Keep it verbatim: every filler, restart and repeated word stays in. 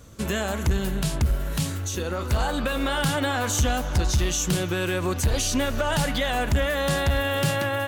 درده چرا قلب من هر شب تا چشمه بره و تشنه برگرده؟